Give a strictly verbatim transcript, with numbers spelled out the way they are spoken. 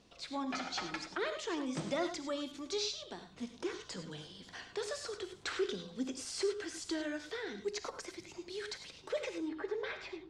Which one to choose? I'm trying this Delta Wave from Toshiba. The Delta Wave does a sort of twiddle with its Super Stirrer fan, which cooks everything beautifully, quicker than you could imagine.